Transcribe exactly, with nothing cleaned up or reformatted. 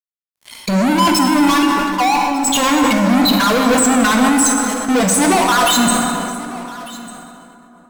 Do you want to unite with all things joined and reach our listening audience? We have several options.